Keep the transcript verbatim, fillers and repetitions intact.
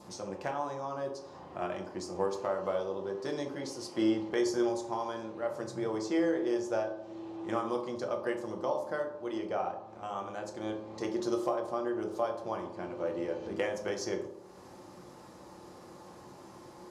some of the cowling on it, uh, increased the horsepower by a little bit, didn't increase the speed. Basically the most common reference we always hear is that, you know, I'm looking to upgrade from a golf cart, what do you got? Um, and that's going to take you to the five hundred or the five twenty kind of idea. Again, it's basically